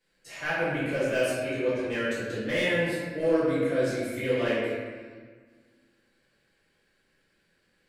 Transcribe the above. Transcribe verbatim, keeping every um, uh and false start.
happen because that's either what the narrative demands or because you feel like